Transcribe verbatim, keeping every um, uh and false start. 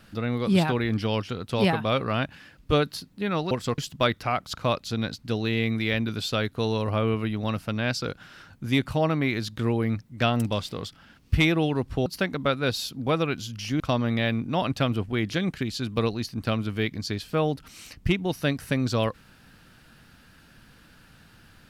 Then we've got yeah. the story in Georgia to talk yeah. about, right? But, you know, it's just by tax cuts and it's delaying the end of the cycle or however you want to finesse it. The economy is growing gangbusters. Payroll reports, think about this, whether it's due coming in, not in terms of wage increases, but at least in terms of vacancies filled, people think things are